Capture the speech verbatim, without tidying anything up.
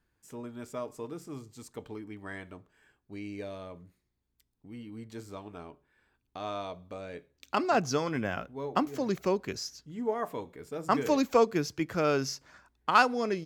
filling this out. So this is just completely random. We um we we just zone out. Uh, but I'm not zoning out. Well, I'm yeah. fully focused. You are focused. That's I'm good. fully focused because I want to